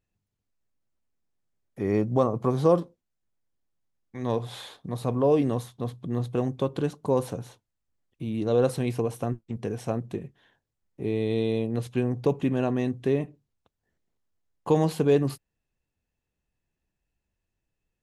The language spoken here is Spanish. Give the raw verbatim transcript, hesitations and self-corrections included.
Eh, bueno, el profesor nos, nos habló y nos, nos, nos preguntó tres cosas y la verdad se me hizo bastante interesante. Eh, nos preguntó primeramente cómo se ven